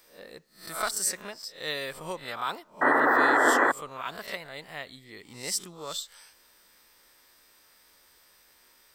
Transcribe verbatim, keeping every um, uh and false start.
øh, det første segment, øh, forhåbentlig er mange, og vi vil forsøge at få nogle andre klaner ind her i, i næste uge også.